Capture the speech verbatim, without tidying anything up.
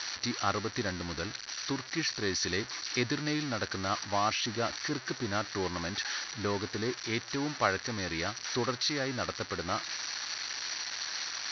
T അറുപത്തിരണ്ട് മുതൽ Turkish ത്രേസിലെ എദിർനെയിൽ നടക്കുന്ന വാർഷിക കിർക്ക്പിനാർ ടൂർണമെന്റ് ലോകത്തിലെ ഏറ്റവും പഴക്കമേറിയ തുടർച്ചയായി നടത്തപ്പെടുന്ന